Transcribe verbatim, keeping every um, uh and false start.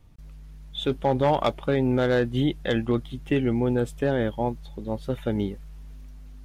Cependant, après une maladie, elle doit quitter le monastère et rentre dans sa famille.